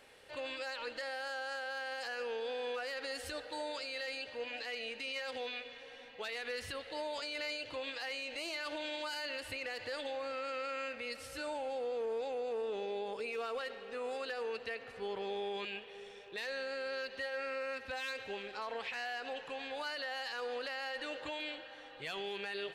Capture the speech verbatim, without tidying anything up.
هم أعداء ويبسطوا إليكم أيديهم ويبسطوا إليكم أيديهم وألسنتهم بالسوء وودوا لو تكفرون لن تنفعكم أرحامكم ولا أولادكم يوم